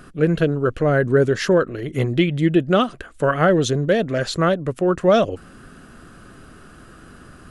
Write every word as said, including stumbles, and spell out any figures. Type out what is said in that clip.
Linton replied rather shortly, "Indeed you did not, for I was in bed last night before twelve."